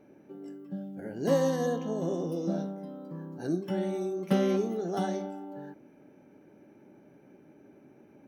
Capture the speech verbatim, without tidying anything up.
For a little luck and bringing life